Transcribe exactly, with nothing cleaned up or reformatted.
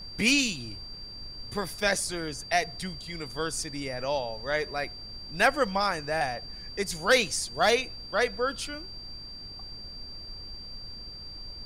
be professors at Duke University at all, right? Like, never mind that. It's race, right? Right, Bertram?